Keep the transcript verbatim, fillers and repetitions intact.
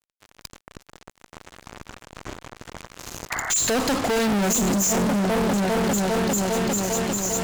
Что такое ножницы?